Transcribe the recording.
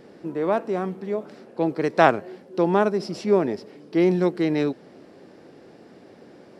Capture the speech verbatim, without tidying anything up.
Un debate amplio, concretar, tomar decisiones, que es lo que en educación